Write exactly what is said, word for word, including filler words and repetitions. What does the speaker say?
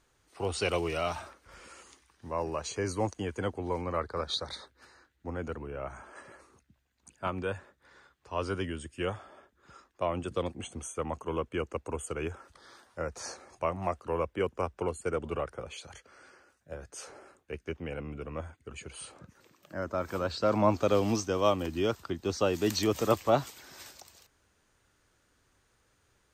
Prosera bu ya. Vallahi şezlong niyetine kullanılır arkadaşlar. Bu nedir bu ya? Hem de taze de gözüküyor. Daha önce tanıtmıştım size Macrolapiotta Prosera'yı. Evet, Macrolapiotta Prosera budur arkadaşlar. Evet, bekletmeyelim müdürümü. Görüşürüz. Evet arkadaşlar, mantar avımız devam ediyor. Clitosaibe geotrapa.